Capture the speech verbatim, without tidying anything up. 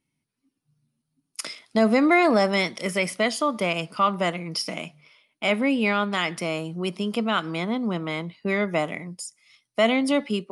November eleventh is a special day called Veterans Day. Every year on that day, we think about men and women who are veterans. Veterans are people